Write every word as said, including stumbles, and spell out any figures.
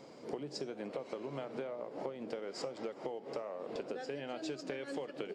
Polițiile din toată lumea de a cointeresa și de a coopta cetățenii în aceste eforturi.